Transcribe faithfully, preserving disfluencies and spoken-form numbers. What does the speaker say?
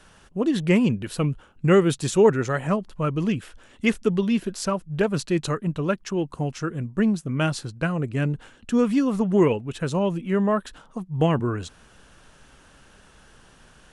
What is gained if some nervous disorders are helped by belief, if the belief itself devastates our intellectual culture and brings the masses down again to a view of the world which has all the earmarks of barbarism?